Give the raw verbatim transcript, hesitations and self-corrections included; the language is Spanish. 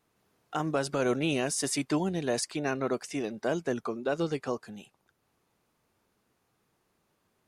Ambas baronías se sitúan en la esquina noroccidental del condado de Kilkenny.